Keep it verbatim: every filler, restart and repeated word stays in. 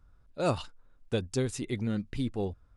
Ugh, the dirty, ignorant people.